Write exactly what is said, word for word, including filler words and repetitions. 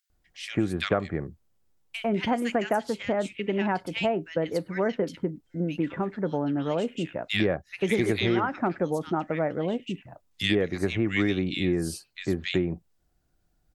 shooters dump him. And Penny's like, that's a chance you're going to have to take, but it's worth it to be comfortable in the relationship. Yeah. Because, because if you're he, not comfortable, it's not the right relationship. Yeah, because he really is is being